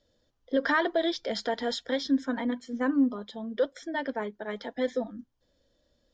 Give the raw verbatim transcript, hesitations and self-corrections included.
Lokale Berichterstatter sprechen von einer Zusammenrottung dutzender gewaltbereiter Personen.